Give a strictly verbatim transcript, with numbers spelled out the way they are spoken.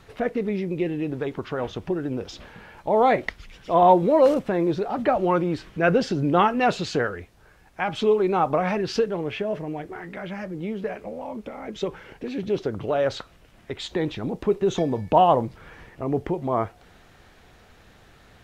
effective as you can get it in the vapor trail, so put it in this. All right, uh, one other thing is that I've got one of these. Now this is not necessary, absolutely not, but I had it sitting on the shelf and I'm like, my gosh, I haven't used that in a long time. So this is just a glass extension. I'm gonna put this on the bottom and I'm gonna put my